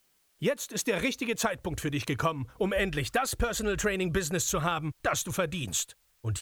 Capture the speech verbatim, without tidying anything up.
Jetzt ist der richtige Zeitpunkt für dich gekommen, um endlich das Personal Training Business zu haben, das du verdienst. Und